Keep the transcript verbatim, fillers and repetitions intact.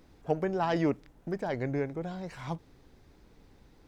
ผมเป็นรายหยุดไม่จ่ายเงินเดือนก็ได้ครับ